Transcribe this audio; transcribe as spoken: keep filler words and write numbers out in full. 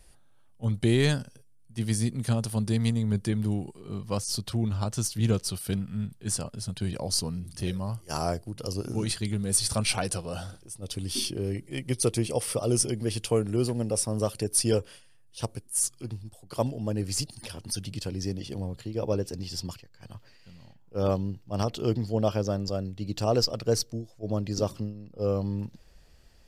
und B, die Visitenkarte von demjenigen, mit dem du äh, was zu tun hattest, wiederzufinden, ist, ist natürlich auch so ein Thema. Ja, gut, also wo ich regelmäßig dran scheitere. Ist natürlich, äh, gibt es natürlich auch für alles irgendwelche tollen Lösungen, dass man sagt, jetzt hier, ich habe jetzt irgendein Programm, um meine Visitenkarten zu digitalisieren, die ich irgendwann mal kriege, aber letztendlich, das macht ja keiner. Genau. Ähm, man hat irgendwo nachher sein, sein digitales Adressbuch, wo man die Sachen ähm,